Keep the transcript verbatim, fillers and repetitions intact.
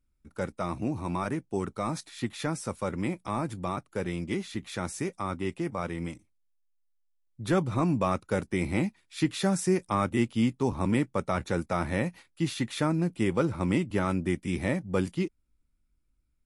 करता हूं। हमारे पॉडकास्ट शिक्षा सफर में आज बात करेंगे शिक्षा से आगे के बारे में। जब हम बात करते हैं शिक्षा से आगे की तो हमें पता चलता है कि शिक्षा न केवल हमें ज्ञान देती है बल्कि